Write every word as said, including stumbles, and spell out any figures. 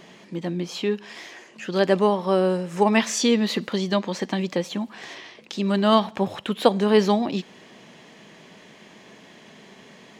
Mesdames, Messieurs, je voudrais d'abord euh, vous remercier, Monsieur le Président, pour cette invitation qui m'honore pour toutes sortes de raisons, y